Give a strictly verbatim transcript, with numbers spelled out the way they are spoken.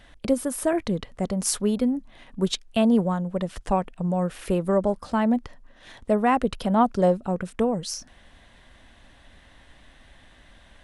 It is asserted that in Sweden, which anyone would have thought a more favorable climate, the rabbit cannot live out of doors.